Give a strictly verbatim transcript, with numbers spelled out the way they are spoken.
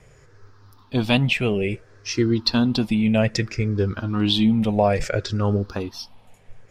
Eventually, she returned to the United Kingdom and resumed life at a normal pace.